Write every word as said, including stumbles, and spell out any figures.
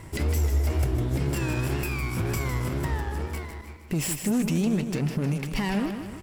Bist du die mit den Honigperlen?